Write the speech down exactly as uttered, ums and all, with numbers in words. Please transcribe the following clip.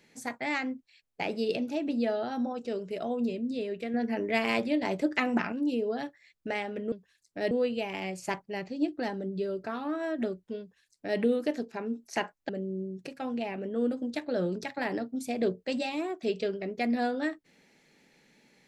sạch đó anh. Tại vì em thấy bây giờ môi trường thì ô nhiễm nhiều, cho nên thành ra với lại thức ăn bẩn nhiều á, mà mình nuôi gà sạch là thứ nhất là mình vừa có được đưa cái thực phẩm sạch, mình cái con gà mình nuôi nó cũng chất lượng, chắc là nó cũng sẽ được cái giá thị trường cạnh tranh hơn á.